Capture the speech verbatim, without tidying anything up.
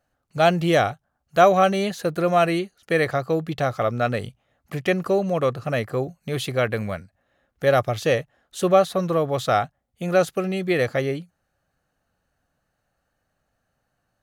गांधीआ दावहानि सोद्रोमारि बेरेखाखौ बिथा खालामनानै ब्रिटेनखौ मदद होनायखौ नेवसिगारदोंमोन, बेराफारसे सुभाष चन्द्र बसआ इंराजफोरनि बेरेखायै